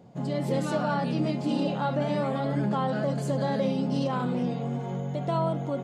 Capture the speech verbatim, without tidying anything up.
जैसे वादी में थी, अब है और अनंत काल तक सदा रहेंगी। आमीन। पिता और पुत्र